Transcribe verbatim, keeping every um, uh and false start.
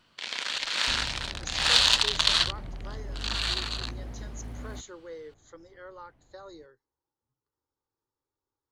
The space station rocked violently due to the intense pressure wave from the airlock failure.